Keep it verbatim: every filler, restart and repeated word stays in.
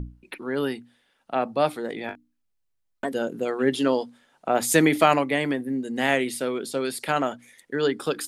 really uh, buffer that you have. The the original uh, semifinal game and then the Natty, so so it's kind of it really clicks